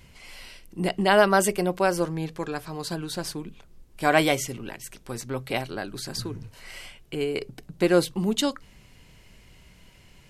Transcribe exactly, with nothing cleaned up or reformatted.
Nada más de que no puedas dormir por la famosa luz azul, que ahora ya hay celulares que puedes bloquear la luz azul. Uh-huh. Eh, pero mucho